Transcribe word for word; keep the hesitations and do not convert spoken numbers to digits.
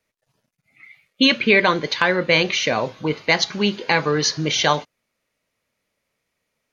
He appeared on The Tyra Banks Show with Best Week Ever's Michelle.